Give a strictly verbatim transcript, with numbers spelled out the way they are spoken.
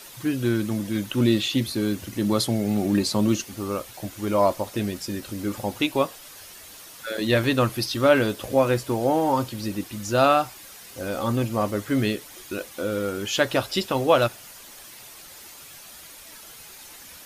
plus de, donc, de tous les chips, euh, toutes les boissons ou les sandwichs qu'on peut, qu'on pouvait leur apporter, mais c'est des trucs de franc prix, quoi. Il euh, y avait dans le festival euh, trois restaurants, un qui faisait des pizzas, euh, un autre je me rappelle plus, mais euh, chaque artiste en gros à la